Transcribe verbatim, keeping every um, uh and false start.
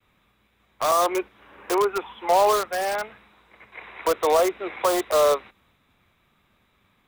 Um, it, it was a smaller van with the license plate of